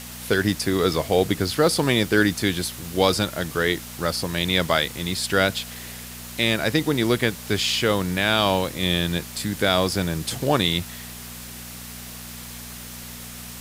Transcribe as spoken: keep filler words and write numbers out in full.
thirty-two as a whole, because WrestleMania thirty-two just wasn't a great WrestleMania by any stretch. And I think when you look at the show now in two thousand twenty,